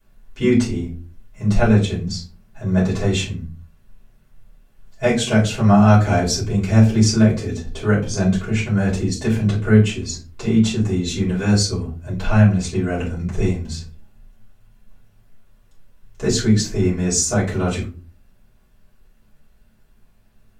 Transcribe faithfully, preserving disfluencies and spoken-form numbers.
beauty, intelligence, and meditation. Extracts from our archives have been carefully selected to represent Krishnamurti's different approaches to each of these universal and timelessly relevant themes. This week's theme is psychological.